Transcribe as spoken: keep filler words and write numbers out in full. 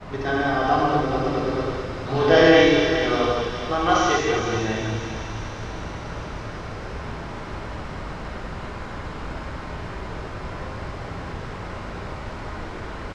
Bir tane adam model lan nasıl yapıyorsun yani?